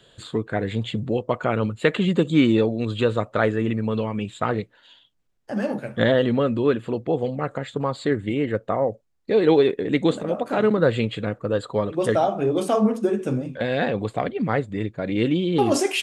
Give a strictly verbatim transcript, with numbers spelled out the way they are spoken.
Professor, cara, gente boa pra caramba. Você acredita que alguns dias atrás aí ele me mandou uma mensagem? É mesmo, cara? É, ele mandou, ele falou, pô, vamos marcar de tomar uma cerveja e tal. Eu, eu- ele Pô, gostava legal, pra cara. caramba da gente na época da escola, Eu porque a gente- gostava, eu gostava muito dele também. é, eu gostava demais dele, cara. E Foi ele, você que